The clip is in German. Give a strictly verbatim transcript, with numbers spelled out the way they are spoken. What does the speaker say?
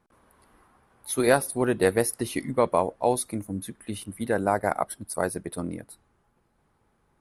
Zuerst wurde der westliche Überbau ausgehend vom südlichen Widerlager abschnittsweise betoniert.